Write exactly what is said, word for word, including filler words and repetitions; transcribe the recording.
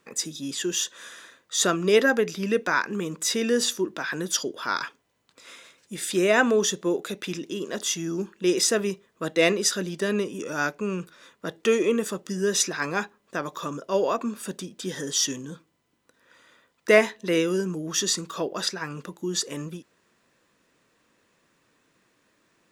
til Jesus, som netop et lille barn med en tillidsfuld barnetro har. I fjerde Mosebog kapitel enogtyve læser vi, hvordan israelitterne i ørkenen var døende for bid af slanger, der var kommet over dem, fordi de havde syndet. Da lavede Moses en kobberslange på Guds anvisning.